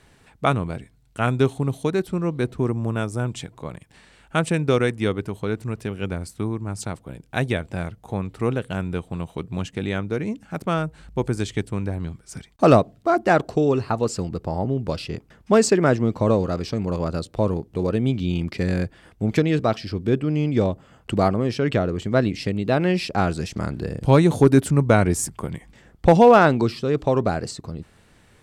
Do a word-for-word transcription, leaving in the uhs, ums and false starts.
بنابراین قند خون خودتون رو به طور منظم چک کنید. همچنین داروی دیابت خودتون رو طبق دستور مصرف کنید. اگر در کنترل قند خون خود مشکلی هم دارین، حتما با پزشکتون در میون بذارید. حالا باید در کل حواسمون به پاهامون باشه. ما یه سری مجموعه کارا و روش‌های مراقبت از پا رو دوباره میگیم که ممکنه یه بخشیشو بدونین یا تو برنامه اشاره کرده باشین، ولی شنیدنش ارزشمنده. پای خودتون رو بررسی کنید. پاها و انگشتای پا رو بررسی کنید.